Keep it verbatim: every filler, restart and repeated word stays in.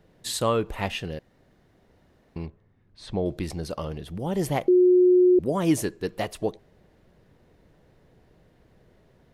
so passionate small business owners? Why does that, why is it that that's what